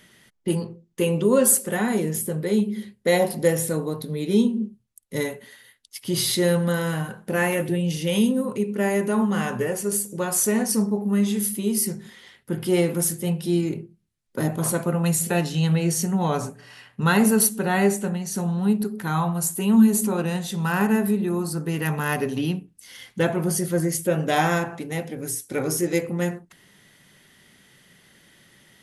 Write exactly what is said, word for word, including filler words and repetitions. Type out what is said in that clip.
Tem, tem duas praias também, perto dessa Botumirim, é, que chama Praia do Engenho e Praia da Almada. Essas, o acesso é um pouco mais difícil, porque você tem que é, passar por uma estradinha meio sinuosa. Mas as praias também são muito calmas. Tem um restaurante maravilhoso à beira-mar ali. Dá para você fazer stand-up, né? Para você, para você ver como é